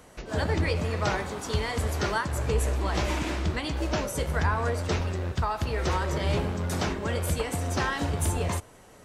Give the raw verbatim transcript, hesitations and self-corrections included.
Another great thing about Argentina is its relaxed pace of life. Many people will sit for hours drinking coffee or mate, and when it's siesta time, it's siesta.